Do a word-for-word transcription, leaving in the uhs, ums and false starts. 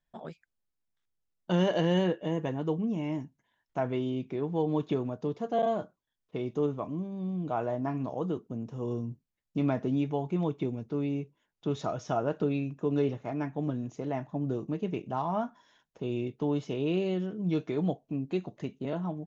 Ôi. Ê, ê, ê, bà nói đúng nha. Tại vì kiểu vô môi trường mà tôi thích á, thì tôi vẫn gọi là năng nổ được bình thường. Nhưng mà tự nhiên vô cái môi trường mà tôi tôi sợ sợ đó, tôi tôi nghi là khả năng của mình sẽ làm không được mấy cái việc đó, thì tôi sẽ như kiểu một cái cục thịt vậy đó, không